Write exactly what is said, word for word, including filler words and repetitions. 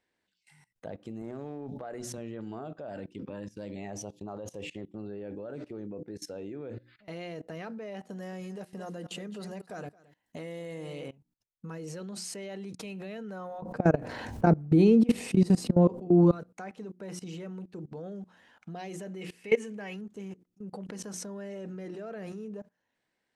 Tá que nem o Paris Saint-Germain, cara, que parece que vai ganhar essa final dessa Champions aí agora, que o Mbappé saiu, é. É, tá em aberta, né? Ainda a final da Champions, né, cara? É. Mas eu não sei ali quem ganha, não, ó, cara. Tá bem difícil, assim. O, o ataque do P S G é muito bom, mas a defesa da Inter, em compensação, é melhor ainda.